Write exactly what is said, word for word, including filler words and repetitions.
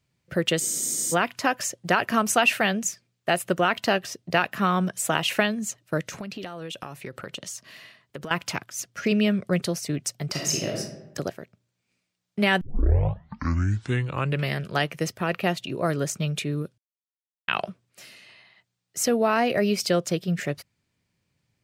Purchase blacktux.com slash friends. That's the blacktux.com slash friends for twenty dollars off your purchase. The Black Tux, premium rental suits and tuxedos delivered. Now, anything on demand like this podcast you are listening to now. So why are you still taking trips